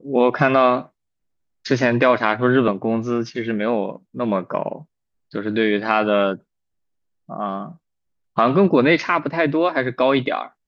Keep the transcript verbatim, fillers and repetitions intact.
我看到之前调查说日本工资其实没有那么高，就是对于他的啊，好像跟国内差不太多，还是高一点儿。